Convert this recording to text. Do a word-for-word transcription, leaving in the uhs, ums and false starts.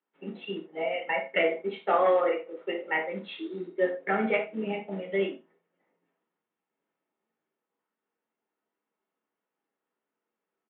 sentido, né? Mais prédios históricos, coisas mais antigas. Para onde é que tu me recomenda ir?